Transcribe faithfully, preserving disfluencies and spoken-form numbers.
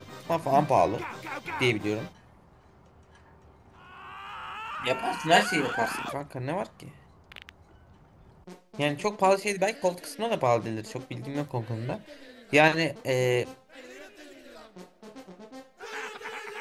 falan pahalı diye biliyorum. Yaparsın, her şeyi yaparsın kanka, ne var ki? Yani çok pahalı şeydi, belki koltuk kısmına da pahalı değildir, çok bilgim yok o konuda. Yani eee